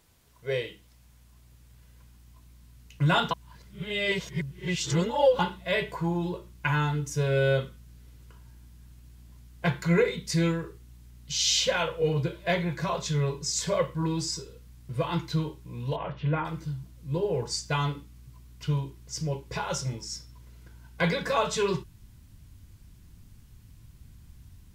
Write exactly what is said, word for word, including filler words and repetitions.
Wait. Land an equal and uh, a greater share of the agricultural surplus went to large landlords than to small peasants. Agricultural